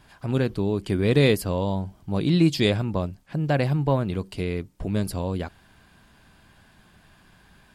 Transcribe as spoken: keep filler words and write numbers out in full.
아무래도 이렇게 외래에서 뭐 일, 이 주에 한 번, 한 달에 한 번 이렇게 보면서 약